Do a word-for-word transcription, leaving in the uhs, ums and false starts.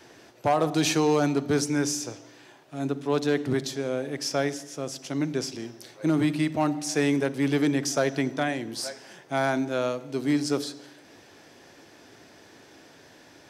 part of the show and the business and the project which uh, excites us tremendously. You know, we keep on saying that we live in exciting times, right. and uh, the wheels of